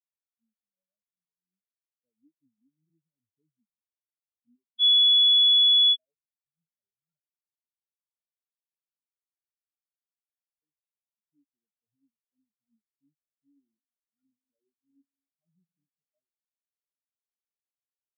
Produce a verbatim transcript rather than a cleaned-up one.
But we can use our business to make ourselves have a lot of appreciative for him to spend the time to teach you on slavery, how he thinks about